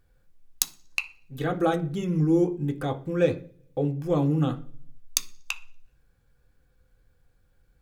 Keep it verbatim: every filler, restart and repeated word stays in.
Girabla gin lo nika kun lɛ ɔ bua wuna.